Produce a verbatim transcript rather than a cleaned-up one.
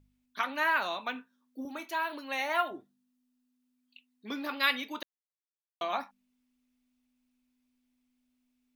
ครั้งหน้าเหรอมันกูไม่จ้างมึงแล้วมึงทำงานอย่างนี้กูจะเหรอ